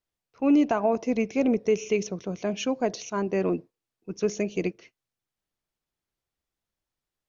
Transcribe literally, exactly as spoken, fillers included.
Түүний дагуу тэр эдгээр мэдээллийг цуглуулан шүүх ажиллагаан дээр үзүүлсэн хэрэг.